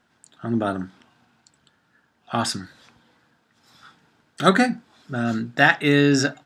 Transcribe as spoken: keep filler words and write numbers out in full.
on the bottom. Awesome. Okay, um, that is